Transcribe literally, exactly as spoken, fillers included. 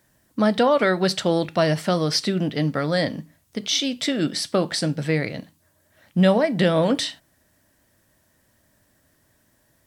My daughter was told by a fellow student in Berlin that she too spoke some Bavarian. "No, I don't."